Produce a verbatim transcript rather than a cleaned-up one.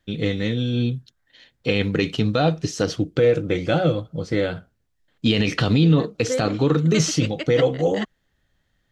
Él, él, en Breaking Bad está súper delgado, o sea, y en el camino está Fíjate. gordísimo, pero